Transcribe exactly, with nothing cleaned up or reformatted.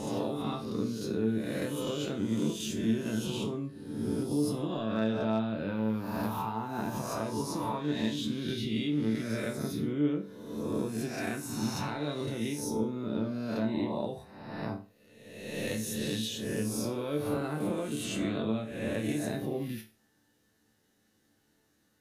weil da äh, fahren einfach zwei Busse voll mit Menschen durch die Gegend und gehen ganz, ganz viel Höhe und sind ganz Tage lang unterwegs, um ähm, dann eben auch ja, es, es, es soll von einer Handvoll Leute zu spielen, aber da geht es einfach um die